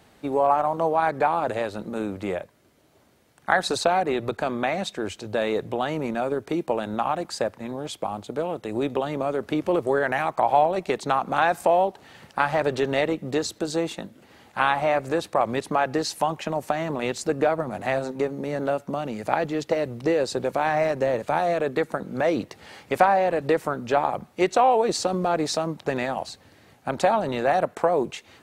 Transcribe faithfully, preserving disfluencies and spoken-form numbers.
Well, I don't know why God hasn't moved yet. Our society has become masters today at blaming other people and not accepting responsibility. We blame other people. If we're an alcoholic, it's not my fault. I have a genetic disposition. I have this problem. It's my dysfunctional family. It's the government hasn't given me enough money. If I just had this, and if I had that, if I had a different mate, if I had a different job, it's always somebody, something else. I'm telling you, that approach